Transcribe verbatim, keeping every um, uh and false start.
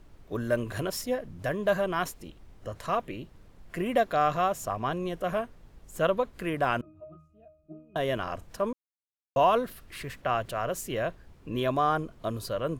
उल्लङ्घनस्य दण्डः नास्ति, तथापि क्रीडकाः सामान्यतः सर्वक्रीडानुभवस्य उन्नयनार्थं गाल्फ़् शिष्टाचारस्य नियमान् अनुसरन्ति।